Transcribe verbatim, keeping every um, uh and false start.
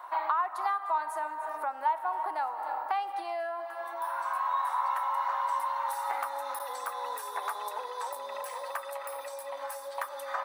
Archana Konsam from Laifang Kuno. Thank you.